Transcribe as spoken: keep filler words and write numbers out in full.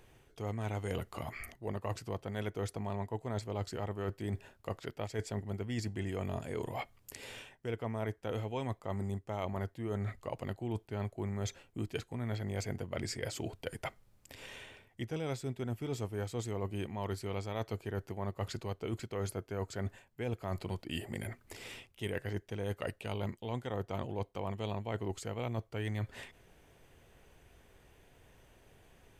Tuo määrä velkaa. Vuonna kaksituhattaneljätoista maailman kokonaisvelaksi arvioitiin kaksisataaseitsemänkymmentäviisi biljoonaa euroa. Velka määrittää yhä voimakkaammin niin pääoman ja työn, kaupan ja kuluttajan kuin myös yhteiskunnan ja sen jäsenten välisiä suhteita. Italialla syntyinen filosofi ja sosiologi Maurizio Lazzarato kirjoitti vuonna kaksituhattayksitoista teoksen Velkaantunut ihminen. Kirja käsittelee kaikkialle lonkeroitaan ulottavan velan vaikutuksia velanottajiin ja